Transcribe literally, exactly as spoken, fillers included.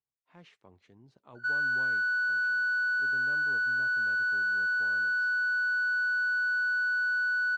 Hash functions are one-way functions with a number of mathematical requirements.